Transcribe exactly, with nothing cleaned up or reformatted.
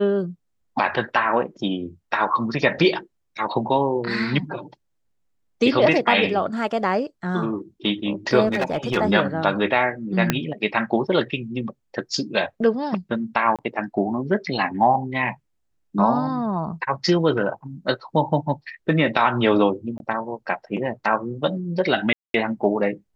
Ừ. Bản thân tao ấy thì tao không thích ăn vịa, tao không có nhu À, cầu. Thì tí không nữa biết thì tao bị mày. lộn hai cái đấy. Ừ, À, thì, thì ok, thường người ta mày giải hay thích hiểu tao hiểu nhầm và rồi. người ta người Ừ, ta nghĩ là cái thắng cố rất là kinh, nhưng mà thật sự là đúng rồi. bản thân tao cái thắng cố nó rất là ngon nha. Nó Ồ. tao chưa bao giờ ăn ờ, không, không không không tất nhiên là tao ăn nhiều rồi, nhưng mà tao cảm thấy là tao vẫn rất là mê cái thắng cố đấy.